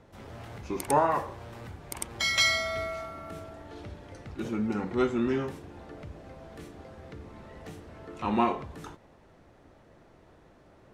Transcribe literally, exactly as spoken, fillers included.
subscribe. This has been a pleasant meal. I'm out.